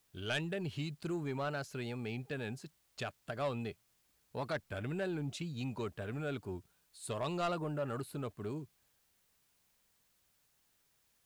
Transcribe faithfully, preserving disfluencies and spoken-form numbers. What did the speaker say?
London Heathrow విమానాశ్రయం maintenance చెత్తగా ఉంది. ఒక టెర్మినల్ నుంచి ఇంకో టెర్మినల్కు సొరంగాల గుండా నడుస్తున్నప్పుడు